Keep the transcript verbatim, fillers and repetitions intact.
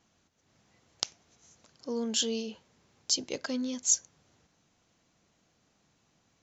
лунжии тебе конец